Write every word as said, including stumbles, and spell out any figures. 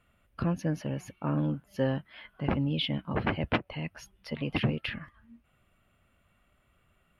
consensus on the definition of hypertext literature.